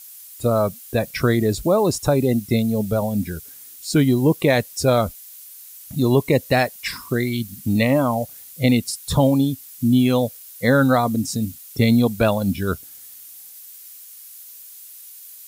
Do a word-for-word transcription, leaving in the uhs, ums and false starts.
uh, that trade, as well as tight end Daniel Bellinger. So you look at uh, you look at that trade now, and it's Tony, Neal, Aaron Robinson, Daniel Bellinger.